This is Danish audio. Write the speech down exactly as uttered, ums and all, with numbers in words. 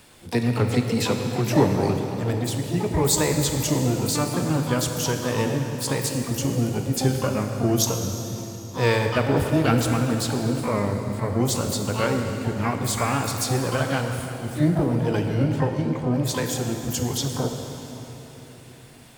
Den her konflikt i så på kulturområdet? Jamen, hvis vi kigger på statens kulturmidler, så er femoghalvfjerds procent af alle statslige kulturmidler, de tilfalder hovedstaden. Øh, der bor flere gange så mange mennesker uden for, for hovedstaden, som der gør i København. Det svarer altså til, at hver gang Fynboen eller Jyden får en krone i statsstøttet kultur, så får